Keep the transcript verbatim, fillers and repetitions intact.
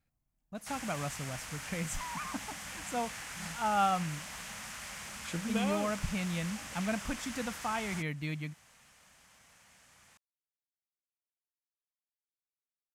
let's talk about Russell Westbrook trades. so, um, in know. your opinion, I'm gonna put you to the fire here, dude. You're